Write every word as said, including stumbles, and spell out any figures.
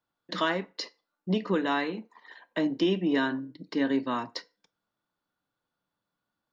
betreibt Nikolai ein Debian-Derivat.